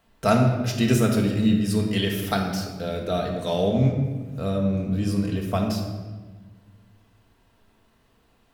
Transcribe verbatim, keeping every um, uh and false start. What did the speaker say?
Dann steht es natürlich irgendwie wie so ein Elefant äh, da im Raum, ähm, wie so ein Elefant